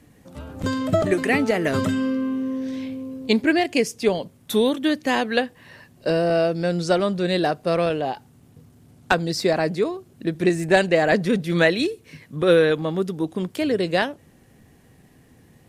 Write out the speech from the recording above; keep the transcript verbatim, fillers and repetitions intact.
Le grand dialogue. Une première question, tour de table, euh, mais nous allons donner la parole à, à M. Radio, le président des radios du Mali, euh, Mamadou Bokoum. Quel regard